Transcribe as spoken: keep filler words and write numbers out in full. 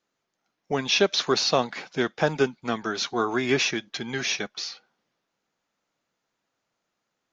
When ships were sunk, their pendant numbers were reissued to new ships.